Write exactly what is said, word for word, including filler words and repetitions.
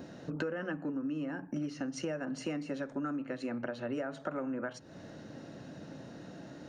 Doctora en Economia, llicenciada en Ciències Econòmiques i Empresarials per la Universitat